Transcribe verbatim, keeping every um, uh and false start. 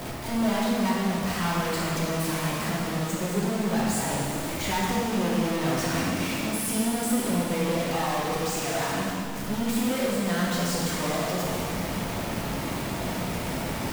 Imagine having the power to identify companies visiting your website, tracking the radio in real time, and seamlessly integrate it all with your C R M. Newsfeed is not just a tool,